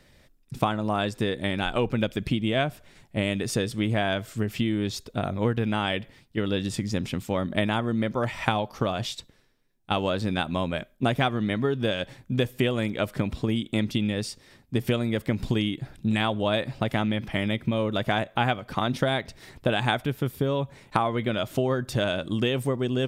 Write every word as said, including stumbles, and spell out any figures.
finalized it, and I opened up the P D F, and it says we have refused um, or denied your religious exemption form. And I remember how crushed I was in that moment. Like, I remember the the feeling of complete emptiness, the feeling of complete, now what? Like, I'm in panic mode. Like, I, I have a contract that I have to fulfill. How are we going to afford to live where we live